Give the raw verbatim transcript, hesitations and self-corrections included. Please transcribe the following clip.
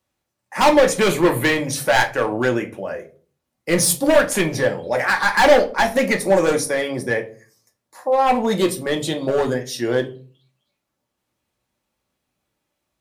how much does revenge factor really play in sports in general? Like, I, I don't, I think it's one of those things that probably gets mentioned more than it should.